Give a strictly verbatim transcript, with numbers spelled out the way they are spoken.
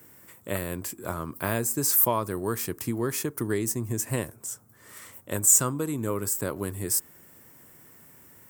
And um, as this father worshipped, he worshipped raising his hands. And somebody noticed that when his